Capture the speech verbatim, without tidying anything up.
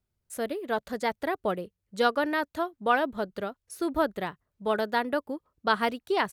ଶେଷରେ ରଥଯାତ୍ରା ପଡ଼େ, ଜଗନ୍ନାଥ, ବଳଭଦ୍ର, ସୁଭଦ୍ରା ବଡ଼ଦାଣ୍ଡକୁ ବାହାରିକି